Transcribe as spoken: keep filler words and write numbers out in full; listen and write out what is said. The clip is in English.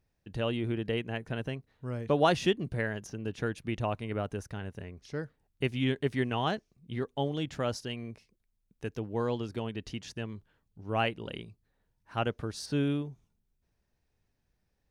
to tell you who to date and that kind of thing. Right. But why shouldn't parents in the church be talking about this kind of thing? Sure. If you if you're not, you're only trusting that the world is going to teach them rightly how to pursue